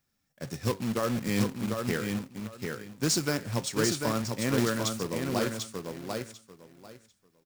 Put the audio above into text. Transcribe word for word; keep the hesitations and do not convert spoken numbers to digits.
at the Hilton Garden Inn Hilton in Garden Cary. Inn in Cary. This event helps raise funds and awareness for the life for the life